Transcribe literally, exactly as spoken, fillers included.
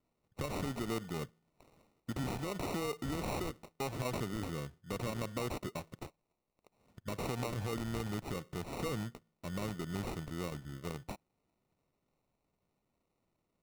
Kastelgelände. It is not for your set of Hauserize that I am about to act. Not for my holiness at the sun among the nations that I deserve.